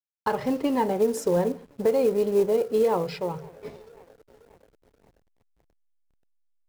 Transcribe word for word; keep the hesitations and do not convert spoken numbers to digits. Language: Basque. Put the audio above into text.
Argentinan egin zuen bere ibilbide ia osoa.